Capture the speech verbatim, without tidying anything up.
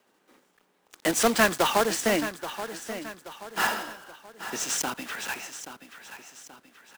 And sometimes the hardest thing, sometimes the hardest thing, this is stopping for a second, this is stopping for a second, this is stopping for a second.